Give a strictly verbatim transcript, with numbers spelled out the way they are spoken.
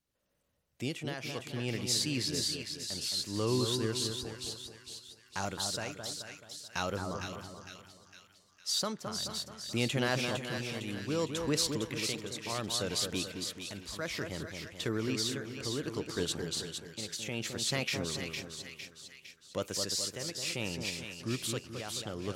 The international community sees this and slows their support. Out of sight, out of mind. Sometimes the international community will twist Lukashenko's arm, so to speak, and pressure him to release certain political prisoners in exchange for sanction relief. But the systemic change groups like Yasna look